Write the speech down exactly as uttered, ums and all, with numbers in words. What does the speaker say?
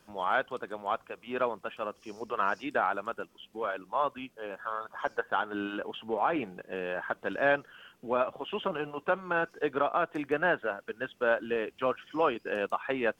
تجمعات وتجمعات كبيرة وانتشرت في مدن عديدة على مدى الأسبوع الماضي. نحن نتحدث عن الأسبوعين حتى الآن، وخصوصا أنه تمت إجراءات الجنازة بالنسبة لجورج فلويد ضحية